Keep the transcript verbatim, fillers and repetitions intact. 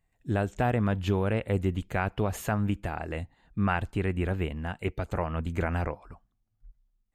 L'altare maggiore è dedicato a San Vitale, martire di Ravenna e patrono di Granarolo.